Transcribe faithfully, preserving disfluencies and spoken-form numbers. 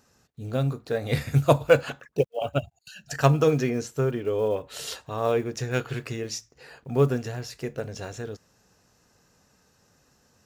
인간극장에 나올 때가 감동적인 스토리로 아 이거 제가 그렇게 열심 뭐든지 할 수 있겠다는 자세로